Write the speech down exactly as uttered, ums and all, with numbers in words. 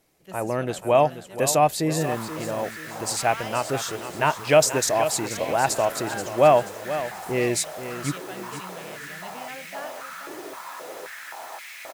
I learned as well this offseason, and you know, this has happened not this, not just this offseason, but last offseason as well, is you